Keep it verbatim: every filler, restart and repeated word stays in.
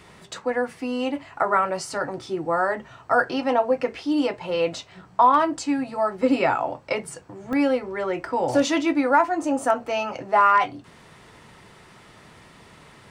Twitter feed around a certain keyword, or even a Wikipedia page onto your video. It's really, really cool. So should you be referencing something that